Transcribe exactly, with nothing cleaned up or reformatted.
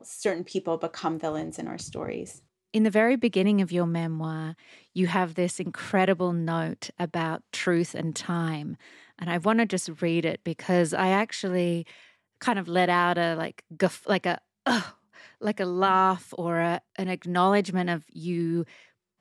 certain people become villains in our stories. In the very beginning of your memoir, you have this incredible note about truth and time. And I want to just read it because I actually kind of let out a like guff, like a uh, like a laugh or a, an acknowledgement of you